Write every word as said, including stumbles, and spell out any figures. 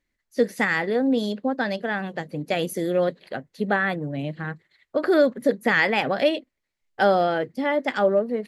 ศึกษาเรื่องนี้เพราะตอนนี้กำลังตัดสินใจซื้อรถกับที่บ้านอยู่ไงคะก็คือศึกษาแหละว่าเอ๊ะเอ่อถ้าจะเอารถไฟ